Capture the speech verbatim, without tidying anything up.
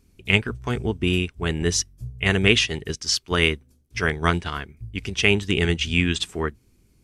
The anchor point will be when this animation is displayed during runtime. You can change the image used for